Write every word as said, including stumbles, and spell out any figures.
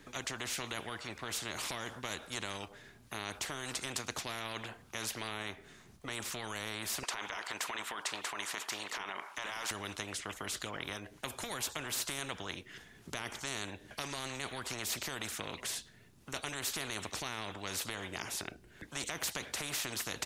a traditional networking person at heart, but, you know, uh, turned into the cloud as my main foray sometime back in twenty fourteen, twenty fifteen, kind of at Azure when things were first going. And of course, understandably, back then, among networking and security folks, the understanding of a cloud was very nascent. The expectations that